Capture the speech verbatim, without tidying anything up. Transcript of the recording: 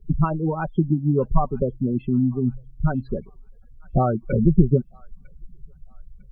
time will actually give you a proper destination using time schedule. All right, uh, this is a